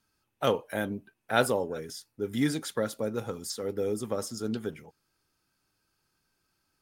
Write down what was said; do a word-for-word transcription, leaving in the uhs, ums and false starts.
Oh, and as always, the views expressed by the hosts are those of us as individuals.